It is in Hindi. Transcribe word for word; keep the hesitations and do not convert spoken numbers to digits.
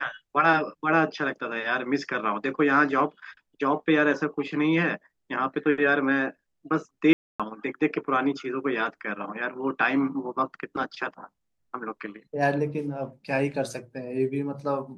बड़ा बड़ा अच्छा लगता था यार, मिस कर रहा हूँ। देखो यहाँ जॉब जॉब पे यार ऐसा कुछ नहीं है। यहाँ पे तो यार मैं बस देख रहा हूँ, देख देख के पुरानी चीजों को याद कर रहा हूँ यार। वो टाइम वो वक्त कितना अच्छा था हम लोग के लिए। यार लेकिन अब क्या ही कर सकते हैं, ये भी मतलब